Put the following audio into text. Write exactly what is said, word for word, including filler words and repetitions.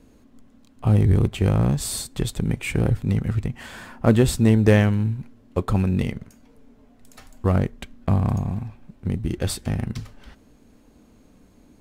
I will just just to make sure I've named everything, I'll just name them a common name, right? Uh maybe S M